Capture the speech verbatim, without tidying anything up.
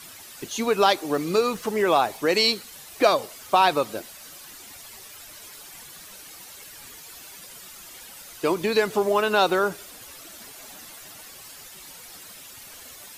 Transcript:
that you would like removed from your life. Ready? Go. Five of them. Don't do them for one another.